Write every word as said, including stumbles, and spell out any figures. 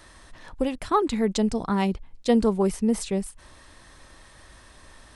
what had come to her gentle-eyed, gentle-voiced mistress.